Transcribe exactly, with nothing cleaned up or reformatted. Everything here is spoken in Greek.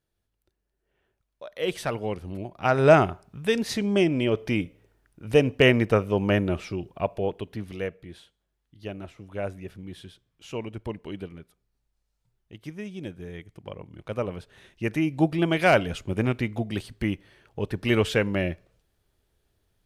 Έχεις αλγόριθμο, αλλά δεν σημαίνει ότι δεν παίρνει τα δεδομένα σου από το τι βλέπεις για να σου βγάζει διαφημίσεις σε όλο το υπόλοιπο ίντερνετ. Εκεί δεν γίνεται το παρόμοιο. Κατάλαβες. Γιατί η Google είναι μεγάλη, ας πούμε. Δεν είναι ότι η Google έχει πει ότι πλήρωσέ με